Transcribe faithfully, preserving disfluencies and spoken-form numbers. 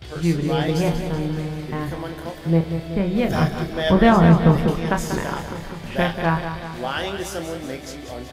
Ljudligheten med tjejerna. Och det har jag så fortsatt med. Försöka